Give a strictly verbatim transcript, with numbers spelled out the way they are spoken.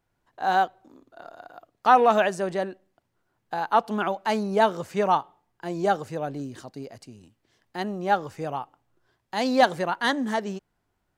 قال الله عز وجل: أطمع أن يغفر أن يغفر لي خطيئتي، أن يغفر أن يغفر أن هذه